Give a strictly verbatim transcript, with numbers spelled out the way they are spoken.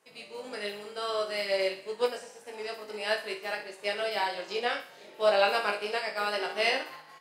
Pipi boom en el mundo del fútbol. No sé si has tenido oportunidad de felicitar a Cristiano y a Georgina por Alana Martina, que acaba de nacer.